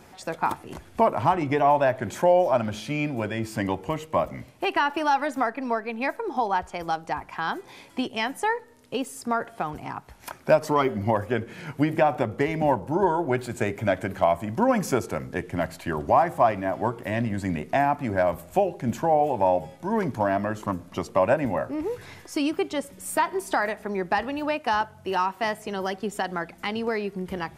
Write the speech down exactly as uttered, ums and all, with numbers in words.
their coffee. But how do you get all that control on a machine with a single push button? Hey coffee lovers, Mark and Morgan here from whole latte love dot com. The answer? A smartphone app. That's right, Morgan. We've got the Baymore Brewer, which is a connected coffee brewing system. It connects to your Wi-Fi network, and using the app, you have full control of all brewing parameters from just about anywhere. Mm-hmm. So you could just set and start it from your bed when you wake up, the office, you know, like you said, Mark, anywhere you can connect